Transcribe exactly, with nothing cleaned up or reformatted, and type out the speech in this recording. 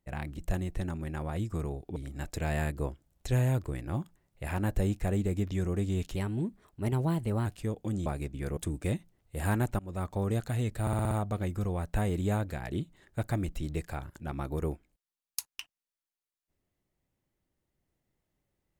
ĩrangitanĩte na mwena wa igũrũ na triangle. Triangle ĩno ĩhana ta ĩikarĩire gĩthiũrũrĩ gĩkĩamu, mwena wa thĩ wakĩo ũnyihu wa gĩthiũrũrĩ tuge ĩhana ta mũthako ũrĩa kahĩĩ kambaga igũrũ wa taĩri ya ngari gakamĩtindĩka na magũrũ.